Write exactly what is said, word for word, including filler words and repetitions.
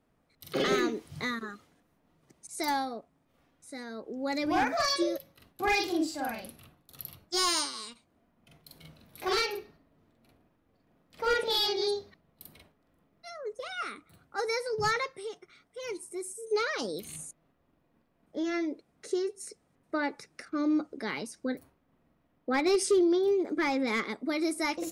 Um, uh, so, so what do we We're do? Breaking story. Yeah. Come on. Come on, Candy. Oh, yeah. Oh, there's a lot of pa pants. This is nice. And kids, but come, guys. What? What does she mean by that? What is that?